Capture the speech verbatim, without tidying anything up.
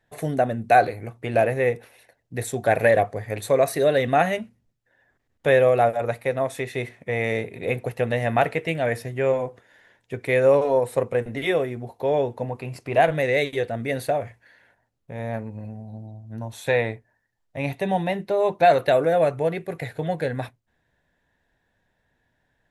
fundamentales, los pilares de, de su carrera. Pues él solo ha sido la imagen, pero la verdad es que no, sí, sí. Eh, en cuestiones de marketing, a veces yo, yo quedo sorprendido y busco como que inspirarme de ello también, ¿sabes? Em, no sé. En este momento, claro, te hablo de Bad Bunny porque es como que el más